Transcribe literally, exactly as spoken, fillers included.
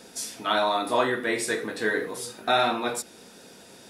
nylons, all your basic materials. Um, let's